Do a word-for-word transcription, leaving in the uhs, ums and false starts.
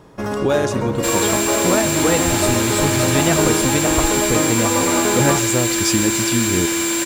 Ouais, c'est le motocross. Ouais, ouais, ils sont, ils sont juste vénères, quoi. Ils sont vénères parce qu'il faut être vénère. Ouais, c'est ça, parce que c'est une attitude. Et...